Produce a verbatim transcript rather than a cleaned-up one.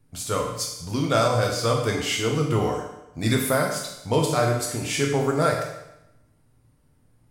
Stones, Blue Nile has something she'll adore. Need it fast? Most items can ship overnight.